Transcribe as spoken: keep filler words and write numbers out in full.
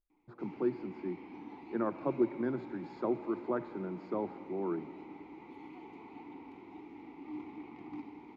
complacency in our public ministry, self-reflection and self-glory.